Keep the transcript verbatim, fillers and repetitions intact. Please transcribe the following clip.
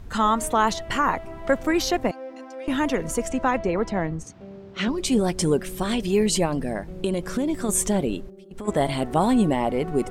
com slash pack for free shipping and three sixty-five day returns. How would you like to look five years younger? In a clinical study, people that had volume added with